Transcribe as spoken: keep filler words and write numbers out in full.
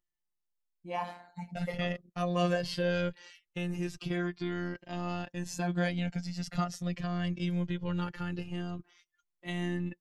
Yeah, I, I love that show. And his character uh, is so great, you know, because he's just constantly kind, even when people are not kind to him. And